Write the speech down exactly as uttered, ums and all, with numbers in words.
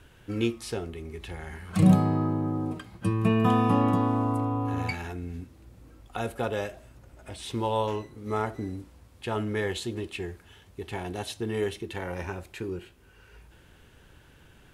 neat sounding guitar. Um, I've got a, a small Martin John Mayer signature guitar, and that's the nearest guitar I have to it.